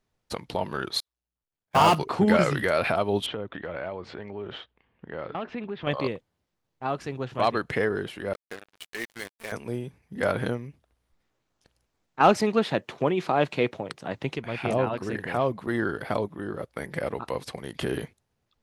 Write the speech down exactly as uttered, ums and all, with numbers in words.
some plumbers. Bob Havel, Cousy. We got, we got Havlicek. We got Alex English. We got Alex English might uh, be it. Alex English might Robert be Parrish. We got Adrian Dantley. We got him. Alex English had twenty-five K points. I think it might be Hal an Alex Greer, English. Hal Greer, Hal Greer, I think, had above twenty K.